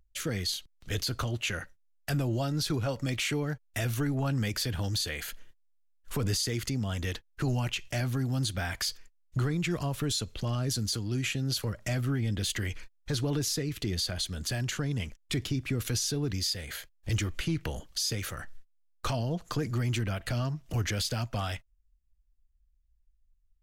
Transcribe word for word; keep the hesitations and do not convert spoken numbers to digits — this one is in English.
Trace, it's a culture. And the ones who help make sure everyone makes it home safe. For the safety-minded who watch everyone's backs, Grainger offers supplies and solutions for every industry, as well as safety assessments and training to keep your facilities safe and your people safer. Call, click Grainger dot com, or just stop by.